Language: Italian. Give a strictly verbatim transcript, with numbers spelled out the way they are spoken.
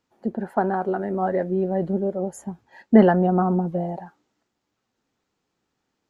di profanar la memoria viva e dolorosa della mia mamma vera.